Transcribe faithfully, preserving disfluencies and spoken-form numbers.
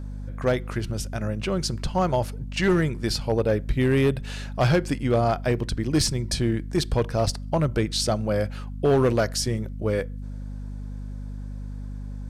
a great Christmas and are enjoying some time off during this holiday period. I hope that you are able to be listening to this podcast on a beach somewhere or relaxing where